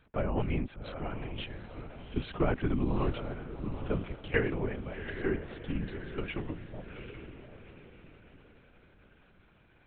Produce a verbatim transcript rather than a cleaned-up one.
By all means, subscribe and share. Subscribe to the Malone channel. Don't get carried away by absurd schemes of social reform.